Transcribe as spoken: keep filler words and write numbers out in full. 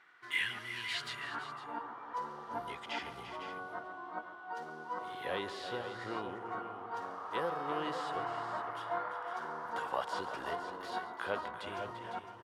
Белые стены ни к чему. Я и сажу первый сад, двадцать лет как день.